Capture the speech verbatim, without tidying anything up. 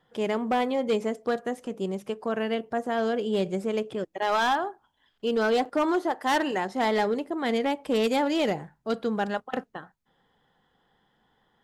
que era un baño de esas puertas que tienes que correr el pasador y ella se le quedó trabado y no había cómo sacarla. O sea, la única manera que ella abriera o tumbar la puerta.